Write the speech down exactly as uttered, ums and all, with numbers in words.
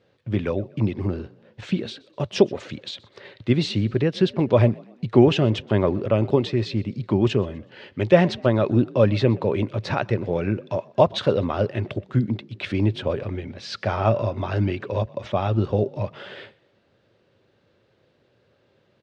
ved lov i nitten firs og toogfirs. Det vil sige, på det her tidspunkt, hvor han i gåseøjne springer ud, og der er en grund til at sige det i gåseøjne, men da han springer ud og ligesom går ind og tager den rolle og optræder meget androgynt i kvindetøj og med mascara og meget make-up og farvet hår og